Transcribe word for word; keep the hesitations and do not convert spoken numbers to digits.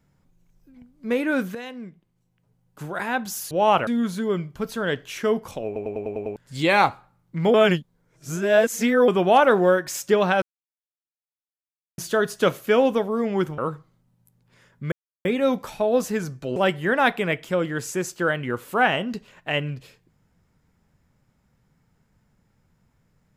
Mato then grabs water, Suzu, and puts her in a chokehold. Yeah. Money. This hero, the waterworks, still has starts to fill the room with water. Mato calls his bluff, like, you're not gonna kill your sister and your friend, and